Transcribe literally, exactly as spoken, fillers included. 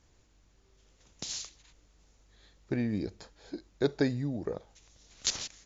привет это юра